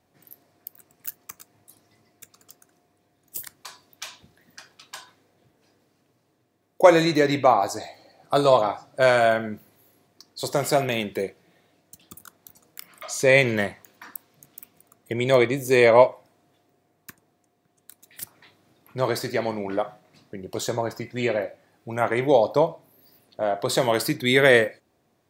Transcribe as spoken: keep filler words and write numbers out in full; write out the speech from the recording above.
Qual è l'idea di base? Allora, ehm, sostanzialmente, se n è minore di zero, non restituiamo nulla. Quindi possiamo restituire un array vuoto, eh, possiamo restituire